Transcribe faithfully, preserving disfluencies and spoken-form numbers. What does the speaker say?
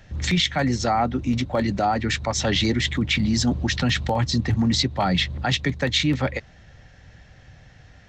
fiscalizado e de qualidade aos passageiros que utilizam os transportes intermunicipais. A expectativa é